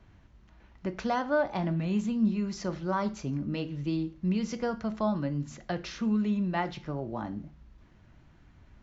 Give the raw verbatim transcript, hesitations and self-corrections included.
The clever and amazing use of lighting make the musical performance a truly magical one.